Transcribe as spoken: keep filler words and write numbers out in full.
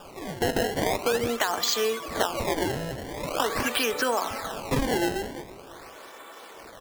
播音导师小红，后期制作